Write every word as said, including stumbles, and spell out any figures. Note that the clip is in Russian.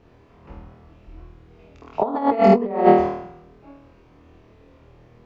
Он опять гуляет.